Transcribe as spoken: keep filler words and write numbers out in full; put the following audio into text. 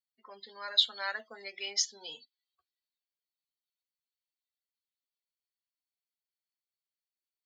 continuare a suonare con gli Against Me.